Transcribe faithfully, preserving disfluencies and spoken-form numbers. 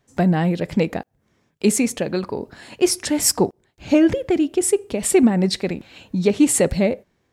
बनाए रखने का। इसी स्ट्रगल को, इस स्ट्रेस को हेल्दी तरीके से कैसे मैनेज करें, यही सब है